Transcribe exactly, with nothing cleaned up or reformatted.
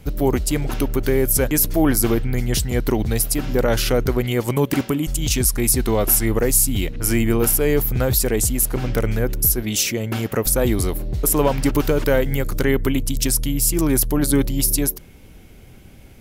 Отпор тем, кто пытается использовать нынешние трудности для расшатывания внутриполитической ситуации в России, заявил Исаев на Всероссийском интернет-совещании профсоюзов. По словам депутата, некоторые политические силы используют естественные